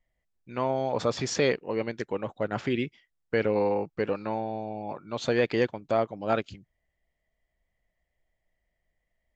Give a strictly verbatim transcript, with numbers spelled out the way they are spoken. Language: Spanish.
No, o sea, sí sé, obviamente conozco a Nafiri, pero, pero no, no sabía que ella contaba como Darkin.